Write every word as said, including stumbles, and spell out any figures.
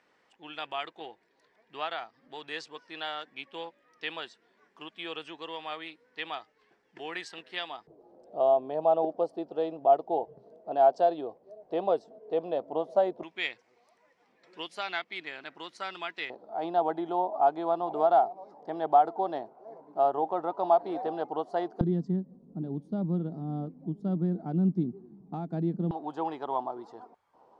સ્કૂલના બાળકો દ્વારા બહુ દેશભક્તિના ગીતો તેમજ કૃતિઓ રજૂ કરવામાં આવી। તેમાં બહોળી સંખ્યામાં મહેમાનો ઉપસ્થિત રહીને બાળકો અને આચાર્યો તેમજ તેમને પ્રોત્સાહિત રૂપે પ્રોત્સાહન આપીને અને પ્રોત્સાહન માટે અહીંના વડીલો આગેવાનો દ્વારા તેમને બાળકોને રોકડ રકમ આપી તેમને પ્રોત્સાહિત કરીએ છીએ અને ઉત્સાહભર ઉત્સાહભેર આનંદથી આ કાર્યક્રમ ઉજવણી કરવામાં આવી છે।